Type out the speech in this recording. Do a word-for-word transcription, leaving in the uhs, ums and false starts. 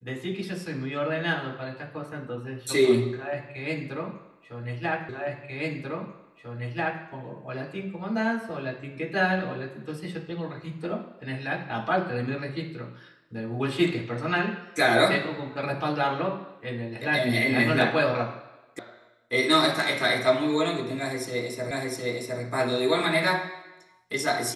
Decir que yo soy muy ordenado para estas cosas, entonces yo cuando, Sí, cada vez que entro, yo en Slack, cada vez que entro, yo en Slack pongo, hola Tim, ¿cómo andás? Hola Tim, ¿qué tal? Hola, Tim. Entonces yo tengo un registro en Slack, aparte de mi registro del Google Sheet, que es personal, claro. tengo con que respaldarlo en el Slack, En, y en Slack no el la Slack. puedo borrar. Eh, no, está, está, está muy bueno que tengas ese, ese, ese, ese respaldo. De igual manera, esa,